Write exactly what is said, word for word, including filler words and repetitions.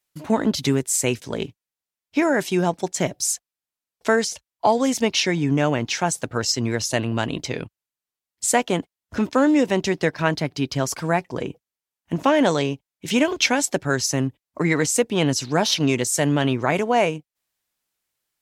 it's important to do it safely. Here are a few helpful tips. First, always make sure you know and trust the person you are sending money to. Second, confirm you have entered their contact details correctly. And finally, if you don't trust the person or your recipient is rushing you to send money right away,